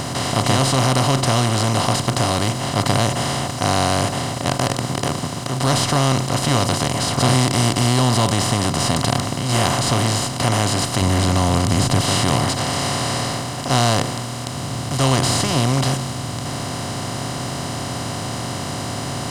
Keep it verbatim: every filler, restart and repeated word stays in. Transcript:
Okay, also had a hotel. He was into hospitality. Okay, uh, a restaurant, a few other things. So he, he, he owns all these things at the same time. Yeah, so he's kind of has his fingers in all of these different things. Uh, though it seemed